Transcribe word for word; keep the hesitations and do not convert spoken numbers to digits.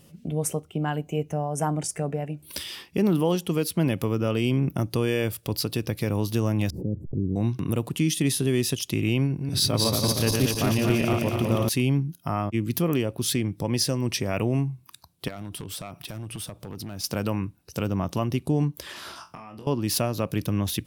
dôsledky mali tieto zámorské objavy? Jednu dôležitú vec sme nepovedali a to je v podstate také rozdelenie vplyvu. V roku tisícštyristodeväťdesiatštyri sa vlastne stretli Španieli a Portugálci a vytvorili akúsi pomyselnú čiaru, ťahnúcu sa, ťahnúcu sa povedzme stredom, stredom Atlantiku a dohodli sa za prítomnosti